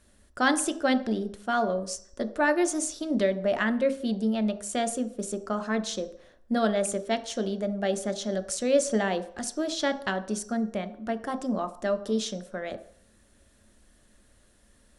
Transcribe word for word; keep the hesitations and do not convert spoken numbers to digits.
Consequently, it follows that progress is hindered by underfeeding and excessive physical hardship, no less effectually than by such a luxurious life as will shut out discontent by cutting off the occasion for it.